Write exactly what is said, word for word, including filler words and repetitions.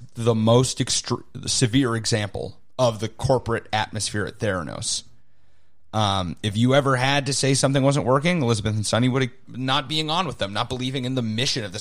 the most extre- severe example of the corporate atmosphere at Theranos. Um, if you ever had to say something wasn't working, Elizabeth and Sonny would have not being on with them, not believing in the mission of this